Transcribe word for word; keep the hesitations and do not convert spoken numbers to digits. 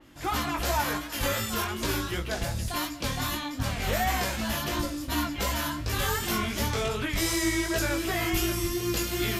Believe in a thing, you